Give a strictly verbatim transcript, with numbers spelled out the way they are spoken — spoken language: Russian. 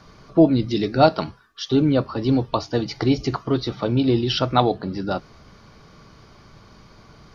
Напомнить делегатам, что им необходимо поставить крестик против фамилии лишь одного кандидата.